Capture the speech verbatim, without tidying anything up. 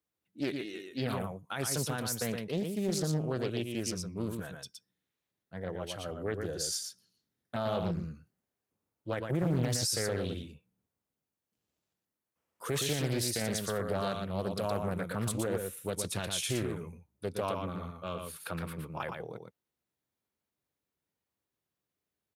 you, you know, I sometimes think atheism or the atheism movement. I gotta watch how I word this. Um, like we don't necessarily. Christianity stands for a God and all the dogma that comes with what's attached to the dogma of coming from the Bible.